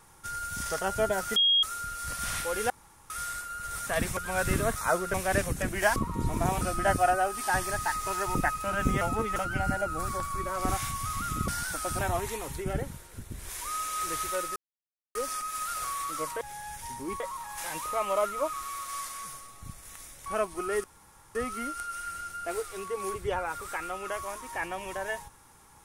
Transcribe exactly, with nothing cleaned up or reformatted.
चटा चट आसी पड़ा चार टंका देदेव आउ गोटे टंकार गोटे बिड़ा अम्बावर बिड़ा करा कहीं ट्राक्टर ट्राक्टर नहीं हम बिड़ा ना बहुत असुविधा हमारा छोट छड़ा रही नदी बारे देखिपार गोटे दुईटा आंठुआ मरा थर बुले एमती मुड़ी दिया कान मुड़ा कहती कान मुड़े